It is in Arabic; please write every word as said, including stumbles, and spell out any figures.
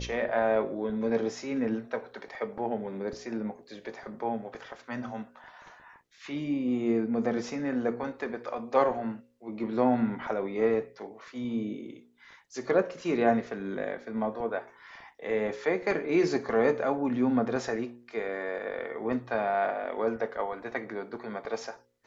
شقة، والمدرسين اللي انت كنت بتحبهم والمدرسين اللي ما كنتش بتحبهم وبتخاف منهم، في المدرسين اللي كنت بتقدرهم وتجيب لهم حلويات، وفي ذكريات كتير يعني في ال- في الموضوع ده. آه، فاكر ايه ذكريات اول يوم مدرسة ليك آه، وانت والدك او والدتك بيودوك المدرسة؟